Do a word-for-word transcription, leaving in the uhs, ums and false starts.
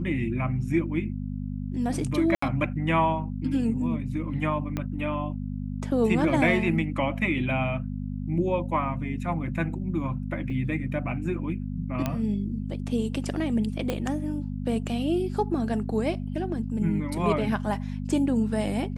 để làm rượu ấy, Nó sẽ với chua. cả mật nho. Ừ, đúng rồi, rượu nho với mật nho. Thường Thì á ở đây thì là mình có thể là mua quà về cho người thân cũng được, tại vì đây người ta bán rượu ấy. Đó. ừm, vậy thì cái chỗ này mình sẽ để nó về cái khúc mà gần cuối ấy, cái lúc mà Ừ, mình đúng chuẩn bị về rồi. hoặc là trên đường về ấy.